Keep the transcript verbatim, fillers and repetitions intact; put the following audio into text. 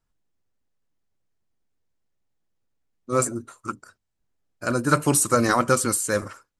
بس انا اديتك فرصه تانية، عملت اسمي السابع.